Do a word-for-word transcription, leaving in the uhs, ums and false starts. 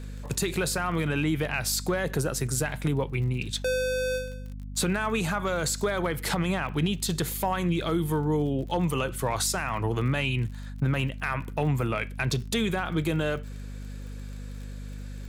particular sound, we're going to leave it as square because that's exactly what we need. So now we have a square wave coming out. We need to define the overall envelope for our sound, or the main, the main amp envelope. And to do that, we're going to